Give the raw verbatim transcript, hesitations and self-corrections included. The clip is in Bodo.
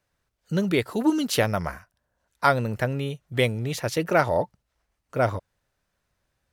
नों बेखौबो मिन्थिया नामा आं नोंथांनि बेंकनि सासे ग्राहक? (ग्राहक)